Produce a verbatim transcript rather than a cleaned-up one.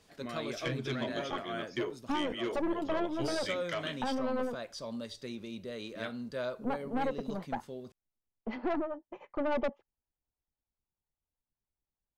The colour change right there, that, that was the so many strong effects on this D V D, yep. and uh, we're really looking forward.